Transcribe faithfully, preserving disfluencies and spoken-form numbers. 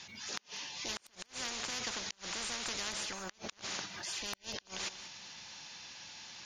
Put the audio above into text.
Il se désintègre par désintégration bêta suivie d'une